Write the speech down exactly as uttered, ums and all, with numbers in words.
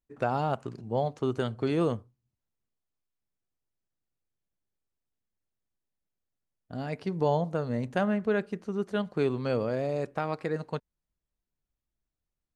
Tá, tudo bom? Tudo tranquilo? Ai, que bom também. Também por aqui tudo tranquilo, meu. É, tava querendo